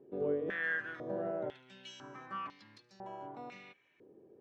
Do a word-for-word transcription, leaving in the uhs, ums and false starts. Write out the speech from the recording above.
Where to run?